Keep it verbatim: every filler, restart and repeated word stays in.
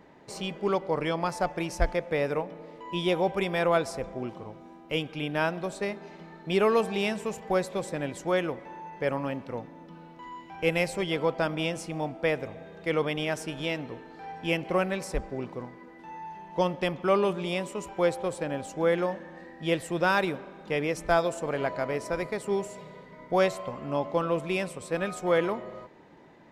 El discípulo corrió más aprisa que Pedro y llegó primero al sepulcro, e inclinándose, miró los lienzos puestos en el suelo, pero no entró. En eso llegó también Simón Pedro, que lo venía siguiendo, y entró en el sepulcro. Contempló los lienzos puestos en el suelo y el sudario que había estado sobre la cabeza de Jesús, puesto no con los lienzos en el suelo,